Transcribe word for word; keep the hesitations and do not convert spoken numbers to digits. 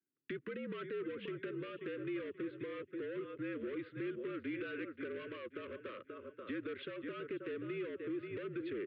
ટિપ્પણી માટે વોશિંગ્ટનમાં તેમની ઓફિસમાં કોલ્સને વોઇસમેલ પર રીડાયરેક્ટ કરવામાં આવતા હતા, જે દર્શાવતા કે તેમની ઓફિસ બંધ છે.